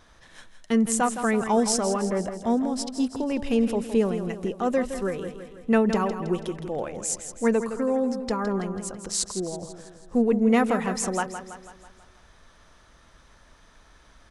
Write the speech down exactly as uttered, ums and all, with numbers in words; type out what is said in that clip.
and suffering also under the almost equally painful feeling that the other three, no doubt wicked boys, were the cruel darlings of the school, who would never have selected